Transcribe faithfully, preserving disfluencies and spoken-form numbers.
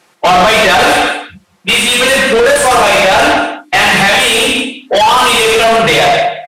orbital. This is a closest orbital and having one electron there.